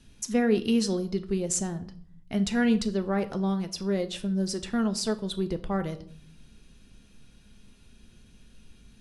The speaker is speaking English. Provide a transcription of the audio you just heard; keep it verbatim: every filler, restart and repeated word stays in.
Very easily did we ascend, and turning to the right along its ridge from those eternal circles we departed.